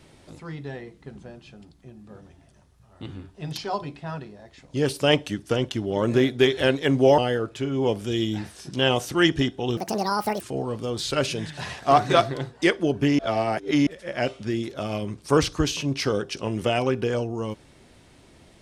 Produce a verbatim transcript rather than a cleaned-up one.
three-day convention in Birmingham. Mm-hmm. In Shelby County, actually. Yes, thank you, thank you, Warren. The the and and Warren and I are two of the now three people who attended all thirty-four of those sessions. Uh, it will be uh, at the um, First Christian Church on Valleydale Road.